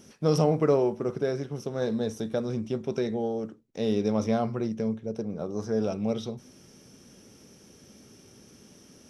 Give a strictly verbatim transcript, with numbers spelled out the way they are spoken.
No, Samu, pero, pero ¿qué te voy a decir? Justo me, me estoy quedando sin tiempo, tengo eh, demasiada hambre y tengo que ir a terminar de hacer el almuerzo.